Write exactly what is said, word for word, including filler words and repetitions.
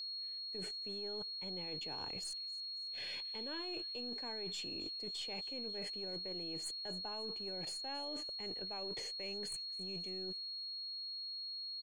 to feel energized. And I encourage you to check in with your beliefs about yourself and about things you do